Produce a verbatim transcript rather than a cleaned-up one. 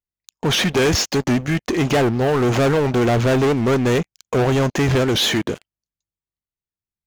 Au sud-est débute également le vallon de la vallée Monnet, orienté vers le sud.